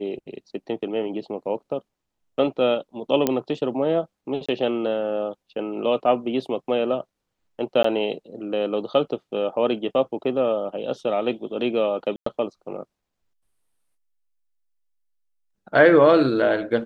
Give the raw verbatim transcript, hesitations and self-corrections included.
ستين في المية من جسمك او اكتر. فانت مطالب انك تشرب ميه، مش عشان عشان لو تعبي جسمك ميه، لا. انت يعني ال- لو دخلت في حوار الجفاف وكده هيأثر عليك بطريقة كبيرة خالص كمان. ايوه ال- الجفاف